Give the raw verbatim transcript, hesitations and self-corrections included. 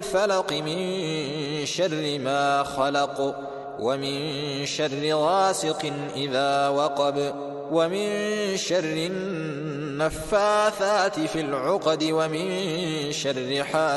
الفلق من شر ما خلق ومن شر غاسق إذا وقب ومن شر النفاثات في العقد ومن شر حاسد